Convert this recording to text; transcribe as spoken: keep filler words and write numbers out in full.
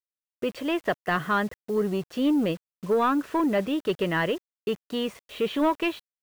पिछले सप्ताहांत पूर्वी चीन में गुआंगफू नदी के किनारे इक्कीस शिशुओं के